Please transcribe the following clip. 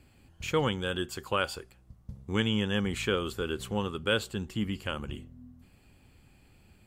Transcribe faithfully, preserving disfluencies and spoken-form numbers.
showing that it's a classic, winning an Emmy shows that it's one of the best in T V comedy.